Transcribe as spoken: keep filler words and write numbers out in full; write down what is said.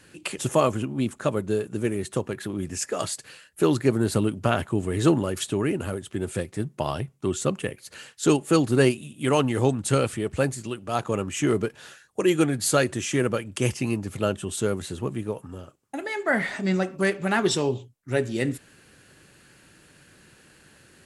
So far as we've covered the, the various topics that we discussed, Phil's given us a look back over his own life story and how it's been affected by those subjects. So, Phil, today you're on your home turf here, plenty to look back on, I'm sure, but what are you going to decide to share about getting into financial services? What have you got on that? I remember, I mean, like when I was already in